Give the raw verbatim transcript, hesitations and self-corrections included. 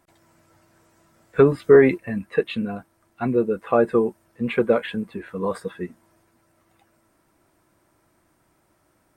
Pillsbury and Titchener under the title "Introduction to Philosophy".